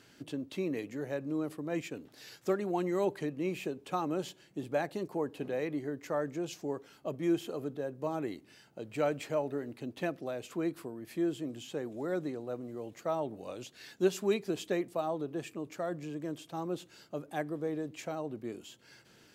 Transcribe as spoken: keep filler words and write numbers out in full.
Teenager had new information. thirty-one-year-old Kenesha Thomas is back in court today to hear charges for abuse of a dead body. A judge held her in contempt last week for refusing to say where the eleven-year-old child was. This week, the state filed additional charges against Thomas of aggravated child abuse.